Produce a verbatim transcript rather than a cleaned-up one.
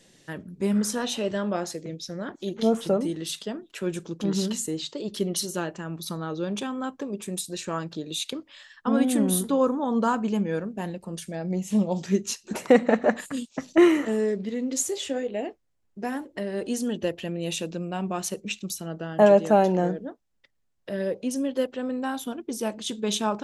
Yani benim mesela şeyden bahsedeyim sana. İlk ciddi Nasıl? ilişkim çocukluk Hı hı. ilişkisi işte. İkincisi zaten bu sana az önce anlattım. Üçüncüsü de şu anki ilişkim. Ama üçüncüsü Hmm. doğru mu onu daha bilemiyorum. Benle konuşmayan bir insan olduğu için. Ee, birincisi şöyle. Ben e, İzmir depremini yaşadığımdan bahsetmiştim sana daha önce diye Evet, aynen. hatırlıyorum. Ee, İzmir depreminden sonra biz yaklaşık beş altı